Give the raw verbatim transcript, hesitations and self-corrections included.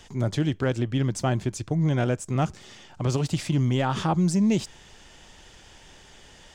Natürlich Bradley Beal mit zweiundvierzig Punkten in der letzten Nacht, aber so richtig viel mehr haben sie nicht.